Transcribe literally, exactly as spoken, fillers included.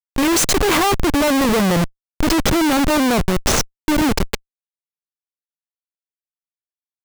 News to the health of lovely women, who became number lovers.